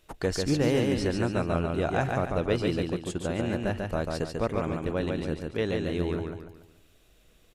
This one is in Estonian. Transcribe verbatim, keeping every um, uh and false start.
kes üle-eelmisel nädalal ja ähvardab esile kutsuda enne tähtaegset parlamendivalimised veel enne jõule.